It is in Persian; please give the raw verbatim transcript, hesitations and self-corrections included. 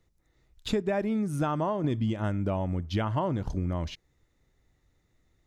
که در این زمان بی اندام و جهان خوناش